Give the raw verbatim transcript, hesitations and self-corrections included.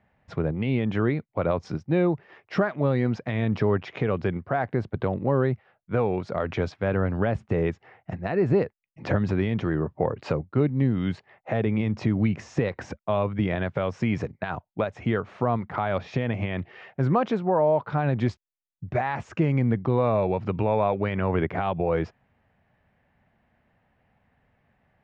with a knee injury. What else is new? Trent Williams and George Kittle didn't practice, but don't worry. Those are just veteran rest days. And that is it in terms of the injury report. So good news heading into week six of the N F L season. Now, let's hear from Kyle Shanahan. As much as we're all kind of just basking in the glow of the blowout win over the Cowboys,